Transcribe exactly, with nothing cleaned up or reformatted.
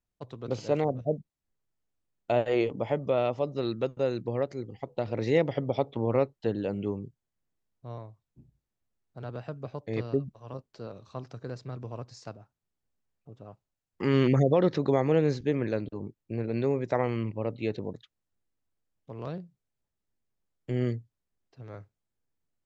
حط البيض في بس انا الاخر بقى. بحب أي بحب افضل بدل البهارات اللي بنحطها خارجية، بحب احط بهارات الاندومي. اه، انا بحب احط هي بتبقى بهارات خلطه كده اسمها البهارات السبعه، لو تعرف. أمم، ما هي برضه بتبقى معمولة نسبيا من الاندومي، ان الاندومي بيتعمل من البهارات ديت برضه. والله. امم. تمام.